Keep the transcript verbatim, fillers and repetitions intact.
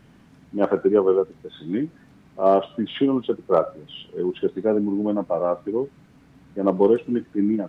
μια αφετηρία βέβαια τη χθεσινή, στη σύνολο της επικράτειας. Ε, ουσιαστικά δημιουργούμε ένα παράθυρο για να μπορέσουν οι κτηνίατροι